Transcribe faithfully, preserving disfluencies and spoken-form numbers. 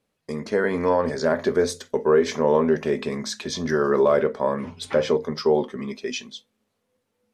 In carrying on his activist, operational undertakings, Kissinger relied upon special controlled communications.